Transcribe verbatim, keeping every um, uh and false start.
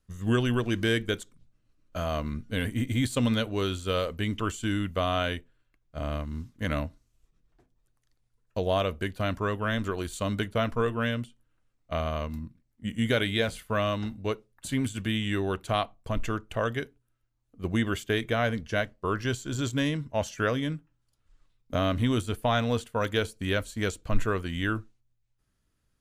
really, really big. That's um, you know, he, he's someone that was uh, being pursued by, um, you know, a lot of big time programs, or at least some big time programs. Um, you, you got a yes from what seems to be your top punter target, the Weber State guy. I think Jack Burgess is his name, Australian. Um, he was the finalist for, I guess, the F C S Punter of the Year.